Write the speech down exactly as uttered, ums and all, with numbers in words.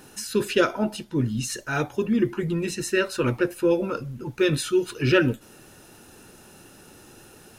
Sophia Antipolis a produit le plugin nécessaire sur la plateforme open source Jalon.